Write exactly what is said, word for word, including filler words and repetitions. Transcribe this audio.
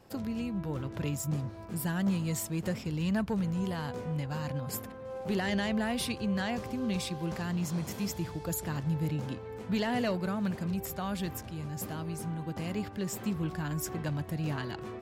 so bili bolj oprezni. Zanje je Sveta Helena pomenila nevarnost. Bila je najmlajši in najaktivnejši vulkan izmed tistih v kaskadni verigi. Bila je le ogromen kamnit stožec, ki je nastal iz mnogoterih plasti vulkanskega materiala.